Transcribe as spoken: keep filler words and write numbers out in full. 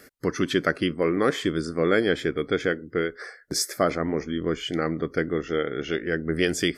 poczucie takiej wolności, wyzwolenia się, to też jakby stwarza możliwość nam do tego, że, że jakby więcej